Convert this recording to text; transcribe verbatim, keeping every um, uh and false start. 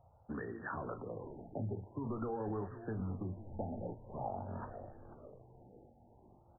May holiday, and the troubadour will sing his final song.